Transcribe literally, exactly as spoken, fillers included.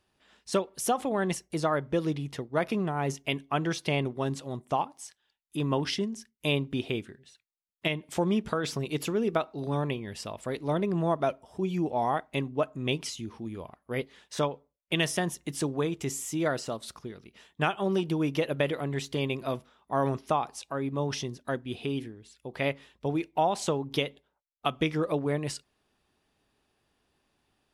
So self-awareness is our ability to recognize and understand one's own thoughts, emotions, and behaviors. And for me personally, it's really about learning yourself, right? Learning more about who you are and what makes you who you are, right? So in a sense, it's a way to see ourselves clearly. Not only do we get a better understanding of our own thoughts, our emotions, our behaviors, okay? But we also get a bigger awareness